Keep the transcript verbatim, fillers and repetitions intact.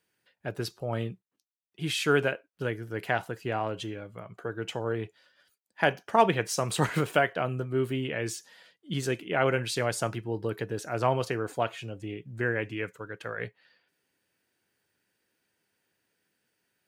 at this point. He's sure that like the Catholic theology of um, purgatory had probably had some sort of effect on the movie, as he's like, I would understand why some people would look at this as almost a reflection of the very idea of purgatory.